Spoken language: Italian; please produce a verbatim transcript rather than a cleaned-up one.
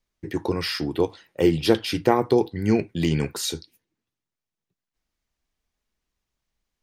Il più conosciuto è il già citato Gnu Linux.